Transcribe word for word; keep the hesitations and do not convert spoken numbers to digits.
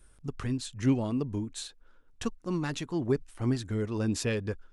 The prince drew on the boots, took the magical whip from his girdle, and said,